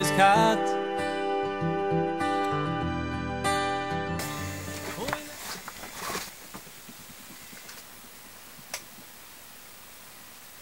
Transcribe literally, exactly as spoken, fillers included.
cat.